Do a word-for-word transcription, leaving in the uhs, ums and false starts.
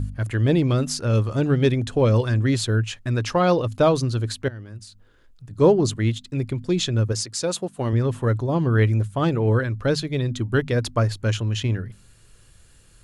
After many months of unremitting toil and research and the trial of thousands of experiments, the goal was reached in the completion of a successful formula for agglomerating the fine ore and pressing it into briquettes by special machinery.